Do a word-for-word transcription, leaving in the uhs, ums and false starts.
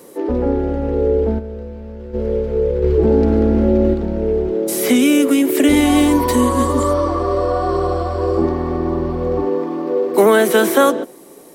Sigo em frente com essa saudade.